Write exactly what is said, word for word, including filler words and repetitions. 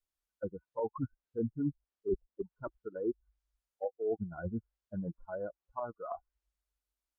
as a focused sentence, it encapsulates or organizes an entire paragraph.